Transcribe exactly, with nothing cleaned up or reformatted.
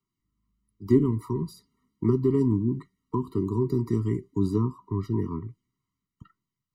Dès l'enfance, Madeleine Woog porte un grand intérêt aux arts en général.